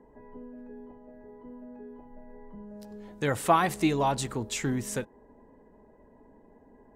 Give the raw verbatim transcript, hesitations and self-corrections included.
There are five theological truths that